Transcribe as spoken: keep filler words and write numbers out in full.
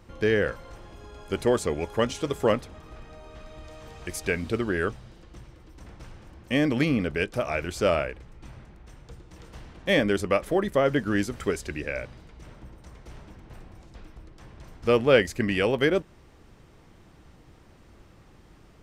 There. The torso will crunch to the front, extend to the rear, and lean a bit to either side. And there's about forty-five degrees of twist to be had. The legs can be elevated